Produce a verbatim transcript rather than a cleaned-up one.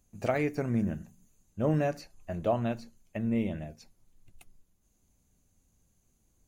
Trije terminen: no net en dan net en nea net.